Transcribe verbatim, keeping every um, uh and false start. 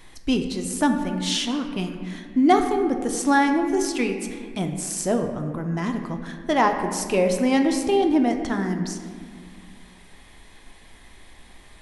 Speech is something shocking, nothing but the slang of the streets, and so ungrammatical that I could scarcely understand him at times.